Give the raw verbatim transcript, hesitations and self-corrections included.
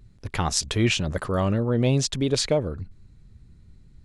The constitution of the corona remains to be discovered.